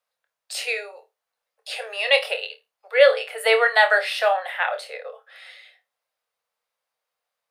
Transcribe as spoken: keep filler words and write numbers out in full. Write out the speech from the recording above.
to communicate, really, because they were never shown how to.